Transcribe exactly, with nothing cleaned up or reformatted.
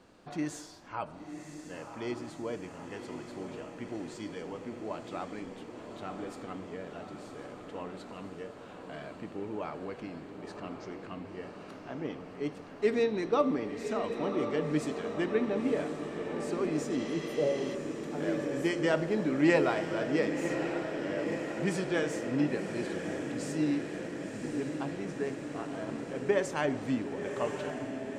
Artists have uh, places where they can get some exposure. People will see there, where people are traveling, travelers come here, that is, uh, tourists come here, uh, people who are working in this country come here. I mean, it, even the government itself, when they get visitors, they bring them here. So you see, it, uh, uh, they, they are beginning to realize that yes, uh, visitors need a place to go to see the, at least the uh, um, bird's eye view of the culture.